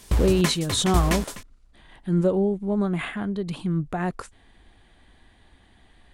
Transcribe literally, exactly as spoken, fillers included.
Please yourself. And the old woman handed him back